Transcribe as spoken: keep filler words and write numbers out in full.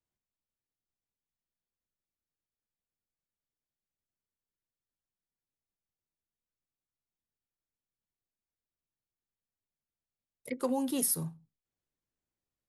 Es como un guiso.